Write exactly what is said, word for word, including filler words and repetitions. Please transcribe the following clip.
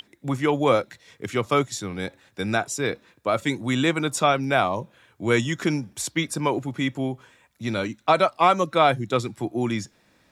with your work, if you're focusing on it, then that's it. But I think we live in a time now where you can speak to multiple people. You know, I don't, I'm a guy who doesn't put all these